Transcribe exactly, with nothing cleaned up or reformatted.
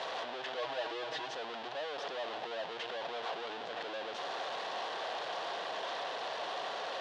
जो स्टॉप है again three seventy five, उसके बाद हमको यहाँ पे स्टॉप लॉस फोर हंड्रेड तक चला है बस।